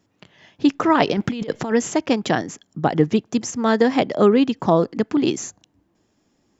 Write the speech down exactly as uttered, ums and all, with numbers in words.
He cried and pleaded for a second chance, but the victim's mother had already called the police.